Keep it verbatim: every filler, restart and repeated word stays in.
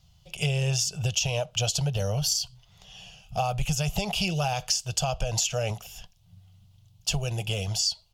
is the champ, Justin Medeiros, uh, because I think he lacks the top-end strength to win the games.